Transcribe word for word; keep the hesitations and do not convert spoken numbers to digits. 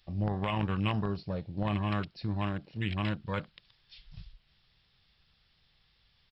more rounder numbers like one hundred, two hundred, three hundred, but